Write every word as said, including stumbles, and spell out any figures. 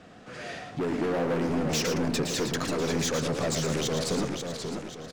You're, you're already going to be struggling to, to, to come out with any sort of a positive result.